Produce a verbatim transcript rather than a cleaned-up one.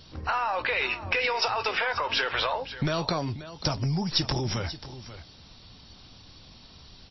Ah, oké. Okay. Ken je onze autoverkoopservice al? Melkam, dat moet je proeven.